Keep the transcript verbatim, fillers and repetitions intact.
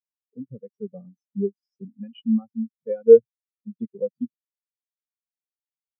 unverwechselbaren Stils sind Menschenmassen, Pferde und dekorativ